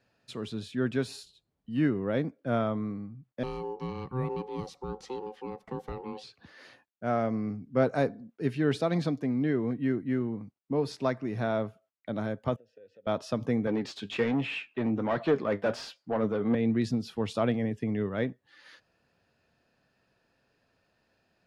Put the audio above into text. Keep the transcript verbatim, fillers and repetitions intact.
resources. You're just you, right? Um, and uh, maybe a small team full of co-founders. Um, but I, if you're starting something new, you you most likely have an hypothesis about something that needs to change in the market. Like that's one of the main reasons for starting anything new, right?